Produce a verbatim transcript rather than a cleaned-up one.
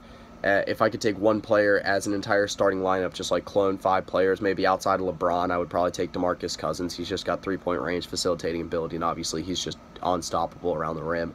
Uh, if I could take one player as an entire starting lineup, just like clone five players, maybe outside of LeBron, I would probably take DeMarcus Cousins. He's just got three-point range, facilitating ability, and obviously he's just unstoppable around the rim.